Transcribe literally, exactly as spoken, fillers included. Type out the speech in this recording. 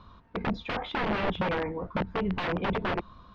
The construction and engineering were completed by an integrated